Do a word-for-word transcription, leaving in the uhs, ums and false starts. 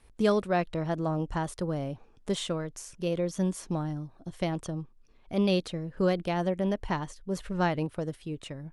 The old rector had long passed away, the shorts, gaiters, and smile, a phantom, and nature, who had gathered in the past, was providing for the future.